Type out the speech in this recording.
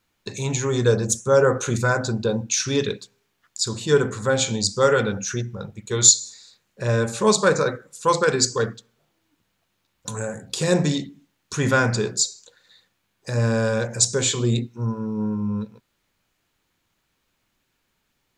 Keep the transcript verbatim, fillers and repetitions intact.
the injury that it's better prevented than treated. So here the prevention is better than treatment, because uh, frostbite, like, frostbite is quite, uh, can be prevented, uh, especially um,